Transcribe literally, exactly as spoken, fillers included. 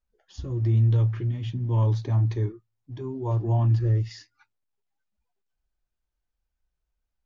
So the indoctrination boils down to: do what Ron says.